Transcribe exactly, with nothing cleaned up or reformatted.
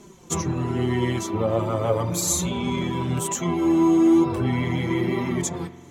Street lamp seems to beat